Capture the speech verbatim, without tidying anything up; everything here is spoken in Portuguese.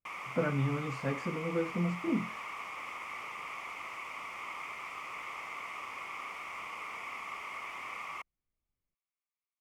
Pra mim, o unissex é a mesma coisa que o masculino.